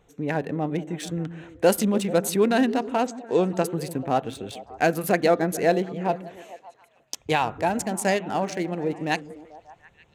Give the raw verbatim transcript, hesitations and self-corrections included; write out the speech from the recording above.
Mir halt immer am wichtigsten, dass die Motivation dahinter passt und dass man sich sympathisch ist. Also, sage ich auch ganz ehrlich, ich habe, ja, ganz, ganz selten Ausschläge, wo ich merke